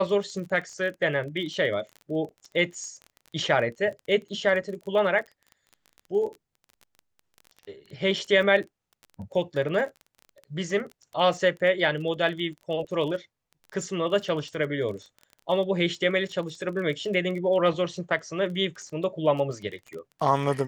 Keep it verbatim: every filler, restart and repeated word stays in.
razor sintaksi denen bir şey var. Bu et işareti. Et işaretini kullanarak bu H T M L kodlarını bizim A S P yani Model View Controller kısmında da çalıştırabiliyoruz. Ama bu H T M L'i çalıştırabilmek için dediğim gibi o razor sintaksını View kısmında kullanmamız gerekiyor. Anladım.